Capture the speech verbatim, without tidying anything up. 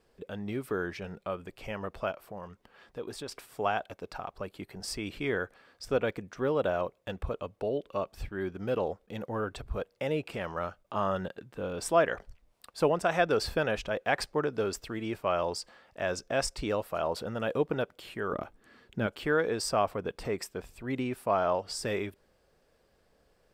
a new version of the camera platform that was just flat at the top, like you can see here, so that I could drill it out and put a bolt up through the middle in order to put any camera on the slider. So once I had those finished, I exported those three D files as S T L files, and then I opened up Cura. Now Cura is software that takes the three D file saved